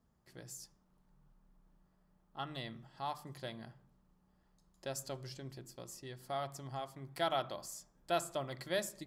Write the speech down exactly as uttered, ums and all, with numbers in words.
Quest. Annehmen. Hafenklänge. Das ist doch bestimmt jetzt was hier. Fahre zum Hafen Garados. Das ist doch eine Quest, die